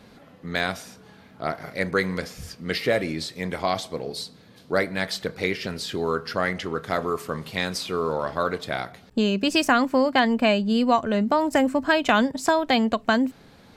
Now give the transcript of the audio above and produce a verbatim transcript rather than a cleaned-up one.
meth uh, and bring machetes into hospitals right next to patients who are trying to recover from cancer or a heart attack. 而 B C 省府近期已獲聯邦政府批准修訂毒品